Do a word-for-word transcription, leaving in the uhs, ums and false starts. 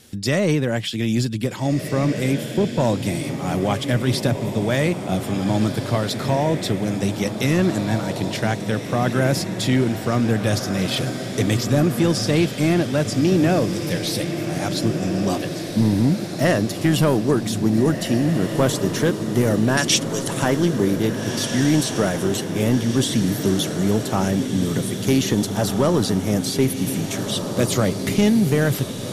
Today, they're actually going to use it to get home from a football game. I watch every step of the way, uh, from the moment the car is called to when they get in, and then I can track their progress to and from their destination. It makes them feel safe, and it lets me know that they're safe. I absolutely love it. Mm-hmm. And here's how it works. When your team requests the trip, they are matched with highly rated, experienced drivers, and you receive those real-time notifications as well as enhanced safety features. That's right. Pin verification.